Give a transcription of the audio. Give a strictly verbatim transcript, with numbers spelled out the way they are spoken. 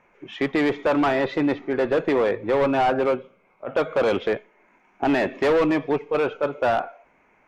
city વિસ્તારમાં એસી ની સ્પીડે જતી હોય જેઓને આજ રોજ અટક કરેલ છે અને તેઓની પૂછપરછ કરતા